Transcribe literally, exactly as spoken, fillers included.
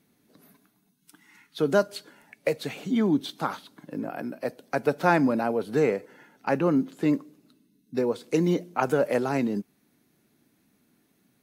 So that's, it's a huge task. And, and at, at the time when I was there, I don't think there was any other airline in